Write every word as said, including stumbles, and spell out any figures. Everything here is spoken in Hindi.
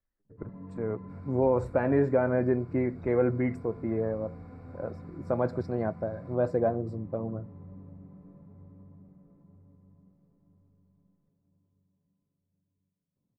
वो स्पेनिश गाने जिनकी केवल बीट्स होती है और समझ कुछ नहीं आता है, वैसे गाने सुनता हूँ मैं।